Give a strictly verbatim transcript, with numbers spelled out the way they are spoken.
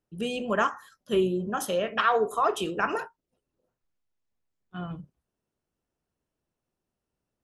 viêm rồi đó thì nó sẽ đau khó chịu lắm á. À.